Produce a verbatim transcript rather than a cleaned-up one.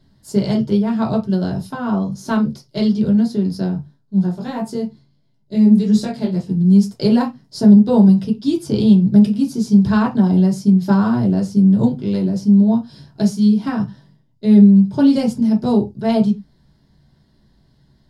til alt det, jeg har oplevet og erfaret, samt alle de undersøgelser, hun refererer til, øh, vil du så kalde dig feminist? Eller som en bog, man kan give til en, man kan give til sin partner, eller sin far, eller sin onkel, eller sin mor, og sige, her, øh, prøv lige at læse den her bog, hvad er dit